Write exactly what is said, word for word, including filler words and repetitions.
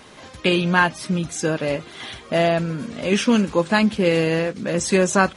قیمت میگذاره. ایشون گفتن که سیاست